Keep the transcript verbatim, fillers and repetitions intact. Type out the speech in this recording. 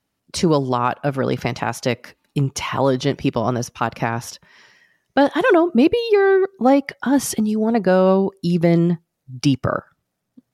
to a lot of really fantastic, intelligent people on this podcast. But I don't know, maybe you're like us and you want to go even deeper.